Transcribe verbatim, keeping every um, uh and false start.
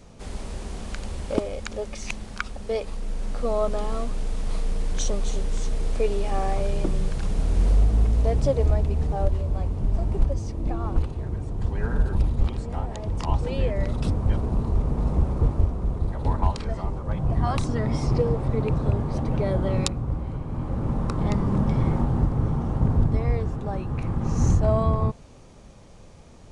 It looks a bit cool now, since it's pretty high, and that's it. It might be cloudy, and like, look at the sky. Yeah, it's clearer blue sky. Yeah, it's awesome, clear. Yep. Got more houses the, on the right. The houses are still pretty close together, and there's like so